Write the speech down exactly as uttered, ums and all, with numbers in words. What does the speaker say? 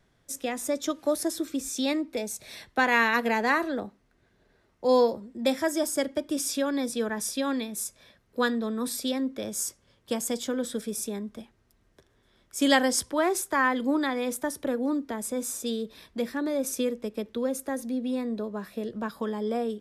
que has hecho cosas suficientes para agradarlo, o dejas de hacer peticiones y oraciones cuando no sientes que has hecho lo suficiente. Si la respuesta a alguna de estas preguntas es sí, déjame decirte que tú estás viviendo bajo, bajo la ley